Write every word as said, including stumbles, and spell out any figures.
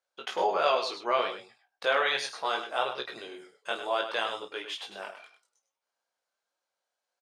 For twelve hours of rowing, Darius climbed out of the canoe and lied down on the beach to nap.